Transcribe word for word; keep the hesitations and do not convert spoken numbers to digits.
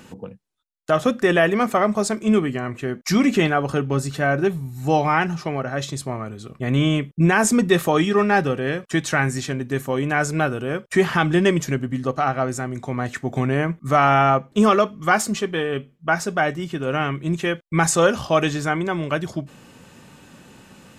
بکنیم. در صورت دلعلی من فقط می‌خواستم اینو بگم که جوری که این اواخر بازی کرده واقعا شماره هشت نیست محمد رضا. یعنی نظم دفاعی رو نداره، توی ترانزیشن دفاعی نظم نداره، توی حمله نمیتونه به بیلداپ عقب زمین کمک بکنه و این حالا وصل میشه به بحث بعدی که دارم، این که مسائل خارج زمینم اونقدی خوب